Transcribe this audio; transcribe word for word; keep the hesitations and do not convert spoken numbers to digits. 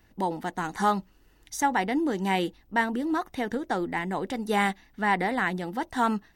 bụng và toàn thân. Sau bảy đến mười ngày, ban biến mất theo thứ tự đã nổi trên da và để lại những vết thâm